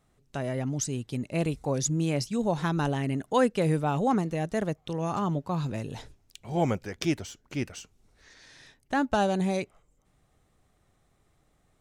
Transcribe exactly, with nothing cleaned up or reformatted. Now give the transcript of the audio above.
ja musiikin erikoismies Juho Hämäläinen. Oikein hyvää huomenta ja tervetuloa Aamukahvelle. Huomenta ja kiitos, kiitos. Tämän päivän hei,